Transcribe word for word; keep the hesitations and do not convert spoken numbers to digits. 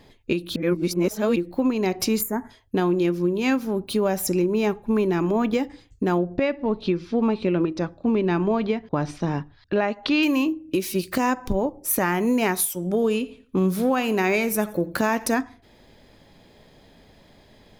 ikiwa kumi na tisa na unyevunyevu ukiwa asilimia kumi na moja na upepo ukivuma kilomita kumi na moja kwa saa. Lakini ifikapo saa nne asubuhi mvua inaweza kukata